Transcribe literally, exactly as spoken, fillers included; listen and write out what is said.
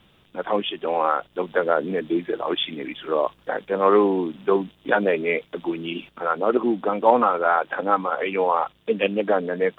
နှစ်ထောင်ရှစ်တုန်းကလောက်တက်ကနဲ့၄၀လောက်ရှိနေပြီဆိုတော့ကျွန်တော်တို့လုပ်ရနိုင်တဲ့အကူအညီအဲ့ဒါနောက်တစ်ခုကံကောင်းတာကဌာနမှာအဲ့ရောကအင်တာနက်ကလည်း